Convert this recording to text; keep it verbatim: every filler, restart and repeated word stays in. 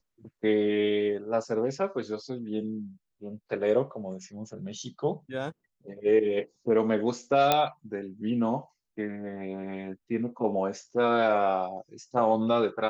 Eh, la cerveza, pues yo soy bien, bien telero, como decimos en México, ¿Ya? eh, pero me gusta del vino que tiene como esta, esta onda detrás